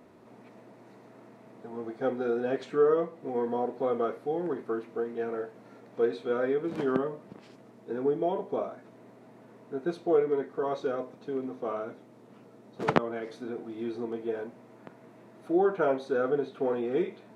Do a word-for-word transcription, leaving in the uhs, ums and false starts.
And when we come to the next row, when we're multiplying by four, we first bring down our place value of a zero, and then we multiply. And at this point I'm going to cross out the two and the five, so I don't accidentally use them again. four times seven is twenty-eight.